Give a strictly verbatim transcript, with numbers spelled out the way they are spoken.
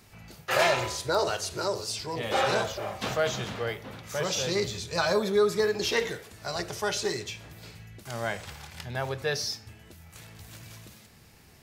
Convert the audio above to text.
Oh, you smell that smell. It's strong. Yeah, yeah. yeah. Strong. Fresh is great. Fresh, fresh sage. sage is, yeah, I always, we always get it in the shaker. I like the fresh sage. All right. And now with this,